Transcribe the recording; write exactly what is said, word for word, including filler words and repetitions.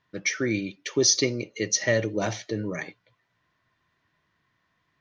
A tree twisting its head left and right.